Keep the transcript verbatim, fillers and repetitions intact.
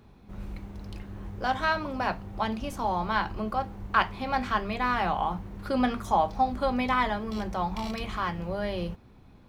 แล้วถ้ามึงแบบวันที่ซ้อมอ่ะมึงก็อัดให้มันทันไม่ได้หรอคือมันขอห้องเพิ่มไม่ได้แล้วมึงมันจองห้องไม่ทันเว้ย